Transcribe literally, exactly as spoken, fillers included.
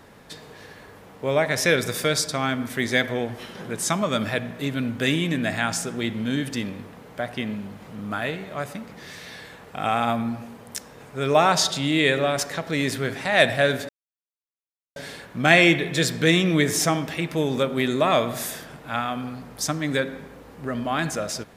Well, like I said, it was the first time, for example, that some of them had even been in the house that we'd moved in back in May, I think. Um, the last year, the last couple of years we've had have made just being with some people that we love um, something that reminds us of